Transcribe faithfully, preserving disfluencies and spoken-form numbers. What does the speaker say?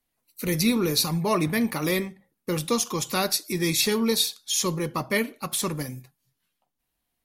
Fregiu-les amb oli ben calent pels dos costats i deixeu-les sobre paper absorbent.